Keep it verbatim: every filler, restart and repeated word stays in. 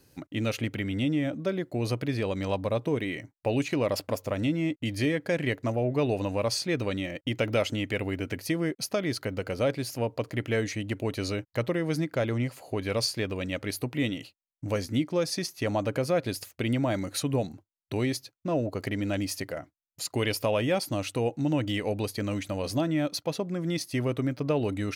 и нашли применение далеко за пределами лаборатории. Получила распространение идея корректного уголовного расследования, и тогдашние первые детективы стали искать доказательства, подкрепляющие гипотезы, которые возникали у них в ходе расследования преступлений. Возникла система доказательств, принимаемых судом, то есть наука-криминалистика. Вскоре стало ясно, что многие области научного знания способны внести в эту методологию